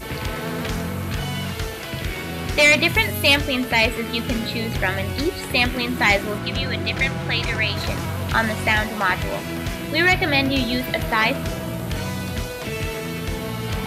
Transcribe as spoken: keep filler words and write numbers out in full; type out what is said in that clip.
There are different sampling sizes you can choose from, and each sampling size will give you a different play duration on the sound module. We recommend you use a size